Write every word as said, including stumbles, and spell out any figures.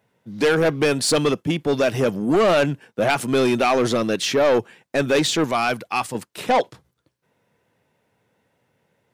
there have been some of the people that have won the half a million dollars on that show, and they survived off of kelp.